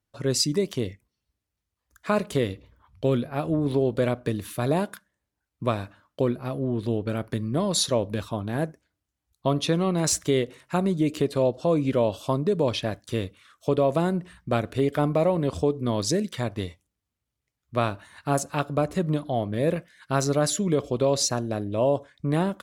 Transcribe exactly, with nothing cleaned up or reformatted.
رسیده که هر که قل اعوذ برب الفلق و قل اعوذ برب الناس را بخواند، آنچنان است که همه کتاب‌هایی را خوانده باشد که خداوند بر پیغمبران خود نازل کرده. و از عقبة ابن عامر از رسول خدا صلی الله نقل